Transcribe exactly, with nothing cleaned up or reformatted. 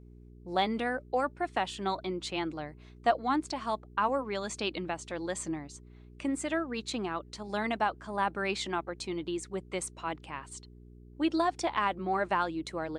lender, or professional in Chandler that wants to help our real estate investor listeners, consider reaching out to learn about collaboration opportunities with this podcast. We'd love to add more value to our listeners.